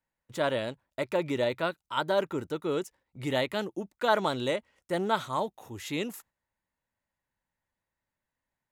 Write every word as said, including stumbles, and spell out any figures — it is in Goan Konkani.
कर्मचाऱ्यान एका गिरायकाक आदार करतकच गिरायकान उपकार मानले तेन्ना हांव खोशेन फुल्ल